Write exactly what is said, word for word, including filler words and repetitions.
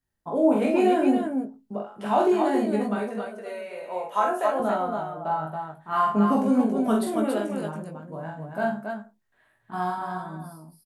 오 어 얘기는 얘기는 마 가우디는 이름 많이 가우디는 많이 들었는데 어 들었는데 어 바르셀로나가 바르셀로나가 아 그럼 아 그럼 그분은 뭐 그분은 뭐 건축물 같은 게 건축물 같은 게 많은 많은 거야 그러니까? 건가? 그러니까? 아. 아.